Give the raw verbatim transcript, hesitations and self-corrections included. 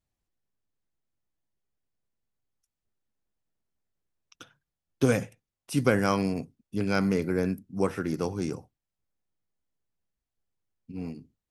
对，基本上应该每个人卧室里都会有。嗯。